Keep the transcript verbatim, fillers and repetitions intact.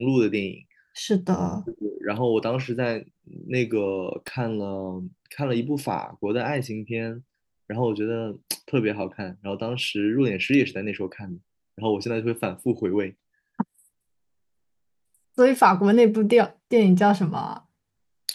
路的电影。是的。然后我当时在那个看了看了一部法国的爱情片，然后我觉得特别好看，然后当时入殓师也是在那时候看的，然后我现在就会反复回味。所以法国那部电电影叫什么？